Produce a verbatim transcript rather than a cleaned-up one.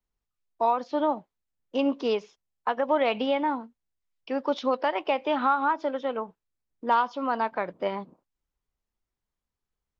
और सुनो, in case अगर वो रेडी है ना, क्योंकि कुछ होता है ना, कहते हैं हाँ हाँ चलो चलो, लास्ट में मना करते हैं।